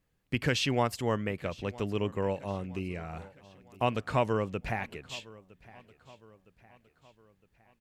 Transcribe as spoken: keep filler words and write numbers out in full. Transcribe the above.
because she wants to wear makeup like the little girl on the uh, on the cover of the package.